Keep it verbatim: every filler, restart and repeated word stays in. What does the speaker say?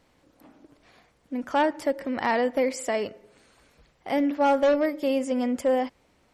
And a cloud took him out of their sight. And while they were gazing into the